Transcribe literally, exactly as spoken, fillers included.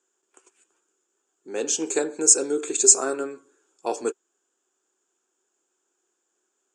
Menschenkenntnis ermöglicht es einem, auch mit